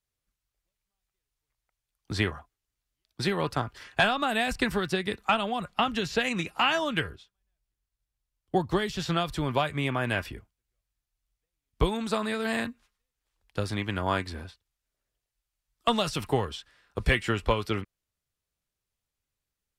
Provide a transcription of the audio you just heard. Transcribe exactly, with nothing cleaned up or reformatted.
Zero. Zero times. And I'm not asking for a ticket. I don't want it. I'm just saying the Islanders were gracious enough to invite me and my nephew. Booms, on the other hand, doesn't even know I exist. Unless, of course, a picture is posted of